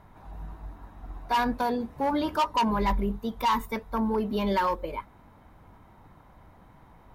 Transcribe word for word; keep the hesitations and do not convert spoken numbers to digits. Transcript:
Tanto el público como la crítica aceptó muy bien la ópera.